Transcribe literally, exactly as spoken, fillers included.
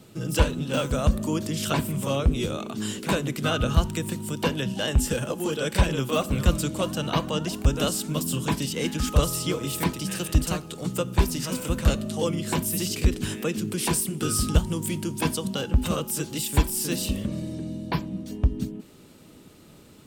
Seitenlage abgeholt, den Streifenwagen, ja. Keine Gnade, hart gefickt von deinen Lines her. Obwohl da keine Waffen, kannst du kontern, aber nicht mal das machst du richtig, ey, du Spaß. Yo, ich fick dich, treff den Takt und verpiss dich, hast verkackt. Homie, ritz dich, Kid, weil du beschissen bist. Lach nur wie du willst, auch deine Parts sind nicht witzig.